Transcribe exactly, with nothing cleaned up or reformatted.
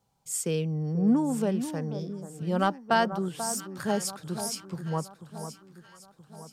C'est une nouvelle famille. Il n'y en a pas de presque d'aussi pour moi.